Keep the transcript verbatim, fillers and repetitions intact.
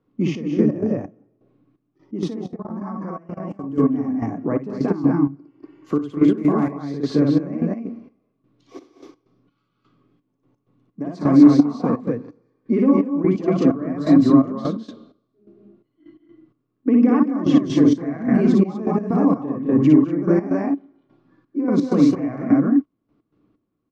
You should do that. You say, well, how can I help from doing that? Write this down. First Peter five, six, seven, eight. That's how you stop it. You don't reach out and grab some drugs. I mean, God knows your sleep pattern. He's the one that developed it. Did you agree with that? You have a sleep pattern.